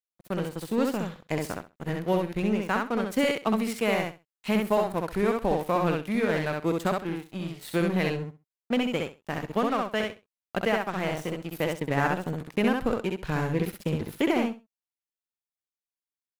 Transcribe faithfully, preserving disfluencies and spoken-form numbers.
samfundets ressourcer, altså hvordan bruger vi pengene i samfundet, til om vi skal have en form for kørekort for at holde dyr eller gå topløs i svømmehallen. Men i dag, der er det grundlovsdag, og derfor har jeg sendt de faste værter, som du kender på, et par velfortjente fridage.